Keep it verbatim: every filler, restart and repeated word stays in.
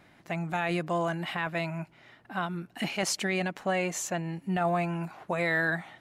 Something valuable in having um, a history in a place and knowing where